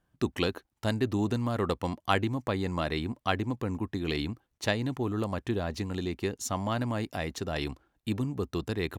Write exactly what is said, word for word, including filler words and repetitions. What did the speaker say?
തുഗ്ലക്ക് തന്റെ ദൂതന്മാരോടൊപ്പം അടിമപ്പയ്യന്മാരെയും അടിമപ്പെൺകുട്ടികളെയും ചൈന പോലുള്ള മറ്റു രാജ്യങ്ങളിലേക്ക് സമ്മാനമായി അയച്ചതായും ഇബ്ൻ ബത്തൂത്ത രേഖപ്പെടുത്തുന്നു.